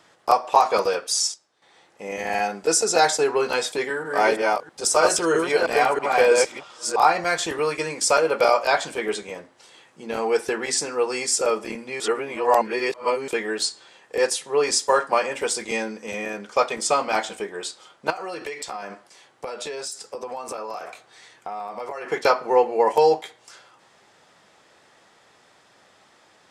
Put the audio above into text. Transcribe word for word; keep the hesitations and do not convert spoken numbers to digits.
Apocalypse. And this is actually a really nice figure. I uh, decided to review it now because I'm actually really getting excited about action figures again. You know, with the recent release of the new figures, it's really sparked my interest again in collecting some action figures. Not really big time, but just the ones I like. Um, I've already picked up World War Hulk.